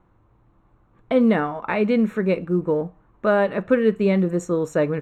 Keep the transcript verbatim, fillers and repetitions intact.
And no, I didn't forget Google, but I put it at the end of this little segment